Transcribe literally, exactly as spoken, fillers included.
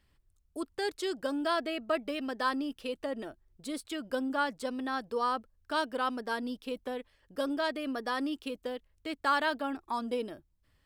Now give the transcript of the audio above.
उत्तर च गंगा दे बड्डे मदानी खेतर न, जिस च गंगा जमना दोआब, घाघरा मदानी खेतर, गंगा दे मदानी खेतर ते तारागण औंदे न।